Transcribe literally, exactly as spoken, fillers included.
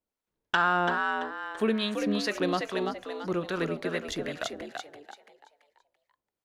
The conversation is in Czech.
A kvůli měnícímu se klimatu budou ty lidí přibývat.